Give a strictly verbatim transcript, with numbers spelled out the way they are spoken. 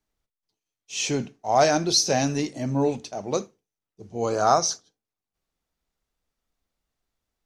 "Should I understand the Emerald Tablet?" the boy asked.